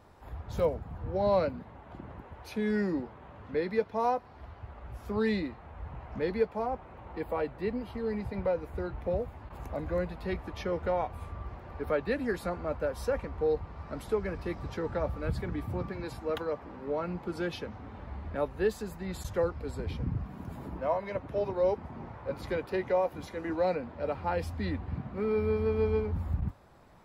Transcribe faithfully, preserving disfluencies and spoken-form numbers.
So one, two, maybe a pop, three, maybe a pop. If I didn't hear anything by the third pull, I'm going to take the choke off. If I did hear something at that second pull, I'm still going to take the choke off, and that's going to be flipping this lever up one position. Now this is the start position. Now I'm going to pull the rope, and it's going to take off, and it's going to be running at a high speed.